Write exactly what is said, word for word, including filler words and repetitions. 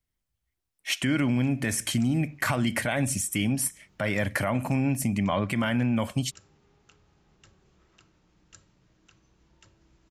Störungen des Kinin-Kallikrein-Systems bei Erkrankungen sind im Allgemeinen noch nicht